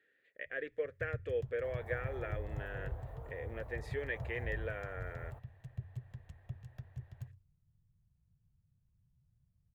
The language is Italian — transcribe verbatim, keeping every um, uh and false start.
Eh, ha riportato però a galla una, eh, una tensione che nella